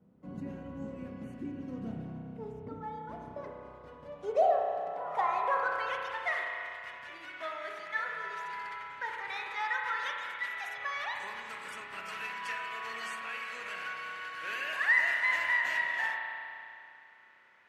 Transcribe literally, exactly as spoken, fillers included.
チェアのボールやスピンのだ。かしこまりました。いでよ、火炎ロボット焼き豚。日本を火の海にし、パトレンジャーロボを焼き尽くしてしまえ。今度こそパトレンジャーロボの最後だ。